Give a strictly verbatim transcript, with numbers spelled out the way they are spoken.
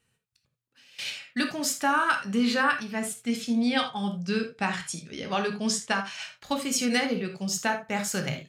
Le constat, déjà, il va se définir en deux parties. Il va y avoir le constat professionnel et le constat personnel.